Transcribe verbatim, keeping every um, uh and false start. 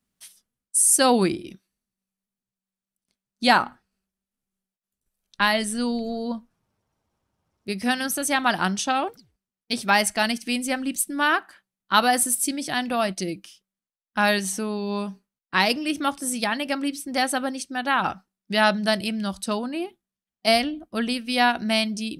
Zoe. Ja. Also, wir können uns das ja mal anschauen. Ich weiß gar nicht, wen sie am liebsten mag, aber es ist ziemlich eindeutig. Also, eigentlich mochte sie Yannick am liebsten, der ist aber nicht mehr da. Wir haben dann eben noch Tony, Elle, Olivia, Mandy,